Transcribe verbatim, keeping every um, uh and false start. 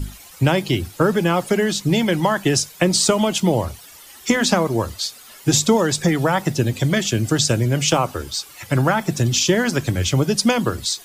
Nike, Urban Outfitters, Neiman Marcus, and so much more. Here's how it works. The stores pay Rakuten a commission for sending them shoppers, and Rakuten shares the commission with its members.